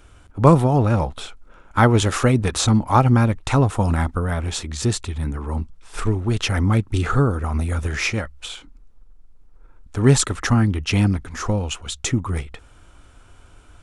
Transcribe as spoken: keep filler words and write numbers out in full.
Above all else, I was afraid that some automatic telephone apparatus existed in the room through which I might be heard on the other ships. The risk of trying to jam the controls was too great.